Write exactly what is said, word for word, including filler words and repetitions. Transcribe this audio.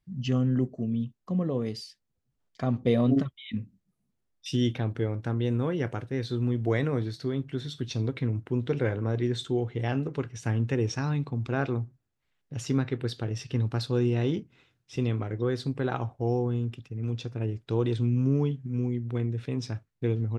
John Lucumi, ¿cómo lo ves? Campeón también. Sí, campeón también, ¿no? Y aparte de eso es muy bueno. Yo estuve incluso escuchando que en un punto el Real Madrid estuvo ojeando porque estaba interesado en comprarlo. Lástima que pues parece que no pasó de ahí. Sin embargo, es un pelado joven que tiene mucha trayectoria, es un muy, muy buen defensa, de los mejores.